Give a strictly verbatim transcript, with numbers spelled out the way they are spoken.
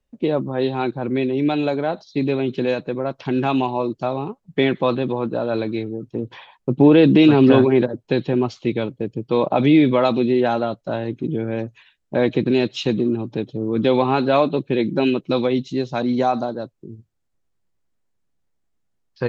कि अब भाई हाँ घर में नहीं मन लग रहा तो सीधे वहीं चले जाते। बड़ा ठंडा माहौल था वहाँ, पेड़ पौधे बहुत ज्यादा लगे हुए थे, तो पूरे दिन हम अच्छा। लोग वहीं रहते थे, मस्ती करते थे। तो अभी भी बड़ा मुझे याद आता है कि जो है अ, कितने अच्छे दिन होते थे वो। जब वहां जाओ तो फिर एकदम मतलब वही चीजें सारी याद आ जाती हैं।